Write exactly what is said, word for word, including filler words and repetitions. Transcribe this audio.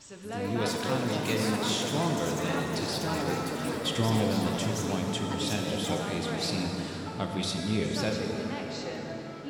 The U S economy getting stronger than anticipated, stronger than the two point two percent or so pace we've seen of recent years. That